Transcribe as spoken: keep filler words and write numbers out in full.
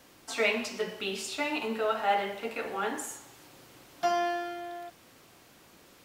string to the B string and go ahead and pick it once.